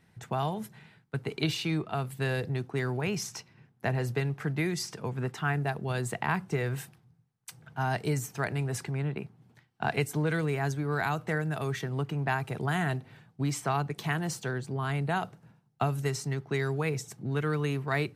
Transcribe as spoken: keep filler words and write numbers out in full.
twelve, but the issue of the nuclear waste that has been produced over the time that was active uh, is threatening this community. Uh, it's literally, as we were out there in the ocean looking back at land, we saw the canisters lined up of this nuclear waste, literally right